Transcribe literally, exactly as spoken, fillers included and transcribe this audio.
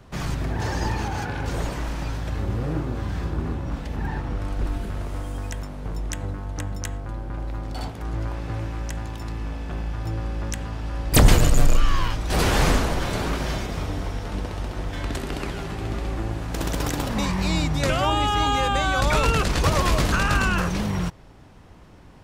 你一点用心也没有。